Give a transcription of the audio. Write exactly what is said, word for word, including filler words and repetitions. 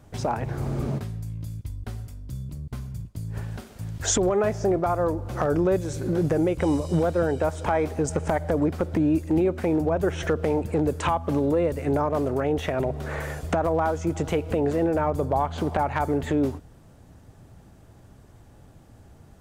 side. So one nice thing about our, our lids that make them weather and dust tight is the fact that we put the neoprene weather stripping in the top of the lid and not on the rain channel. That allows you to take things in and out of the box without having to